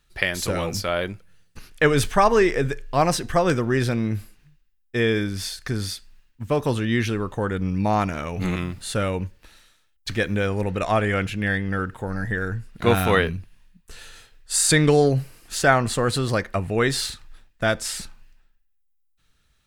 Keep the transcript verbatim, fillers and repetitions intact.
pan so, to one side. It was probably, honestly, probably the reason is because vocals are usually recorded in mono. Mm-hmm. So to get into a little bit of audio engineering nerd corner here. Go um, for it. Single sound sources like a voice, that's